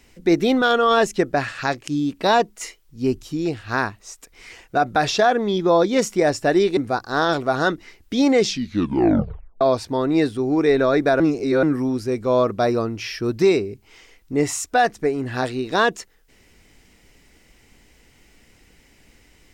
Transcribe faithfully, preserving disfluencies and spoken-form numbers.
بدین معنا است که به حقیقت یکی هست و بشر میبایستی از طریق و عقل و هم بینشی که در آسمانی ظهور الهی برای این روزگار بیان شده نسبت به این حقیقت